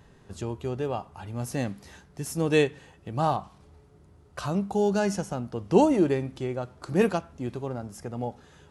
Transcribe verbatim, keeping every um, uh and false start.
状況ではありません。ですので、まあ観光会社さんとどういう連携が組めるかっていうところなんですけども、